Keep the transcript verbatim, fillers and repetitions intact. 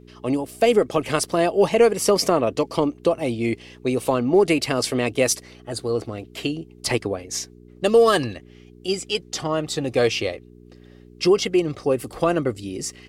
on your favourite podcast player, or head over to self starter dot com dot a u where you'll find more details from our guest as well as my key takeaways. Number one, is it time to negotiate? George had been employed for quite a number of years,